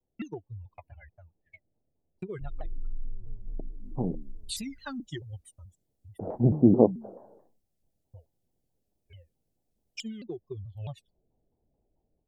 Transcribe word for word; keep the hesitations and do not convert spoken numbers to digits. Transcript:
中国の方がいたので、すごい仲良く、はい、炊飯器を持ってたんですよ、ね。そうで中国の話